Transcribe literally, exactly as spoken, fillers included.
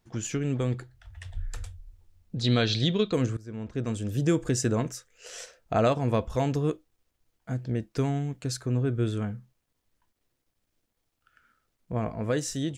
Du coup, sur une banque d'images libres, comme je vous ai montré dans une vidéo précédente. Alors, on va prendre, admettons, qu'est-ce qu'on aurait besoin? Voilà, on va essayer